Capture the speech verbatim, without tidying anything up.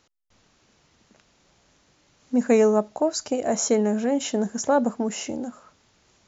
михаил лабковский о сильных женщинах и слабых мужчинах